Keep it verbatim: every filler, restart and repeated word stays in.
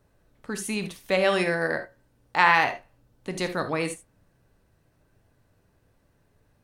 perceived failure at the different ways